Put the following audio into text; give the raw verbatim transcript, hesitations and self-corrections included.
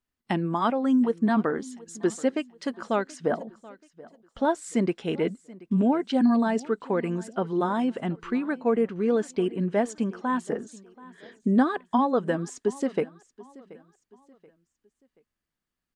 and modeling with numbers specific to Clarksville, plus syndicated more generalized recordings of live and pre-recorded real estate investing classes, not all of them specific.